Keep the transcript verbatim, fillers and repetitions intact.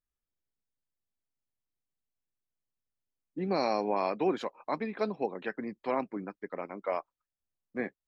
今はどうでしょう。アメリカの方が逆にトランプになってからなんか、ね、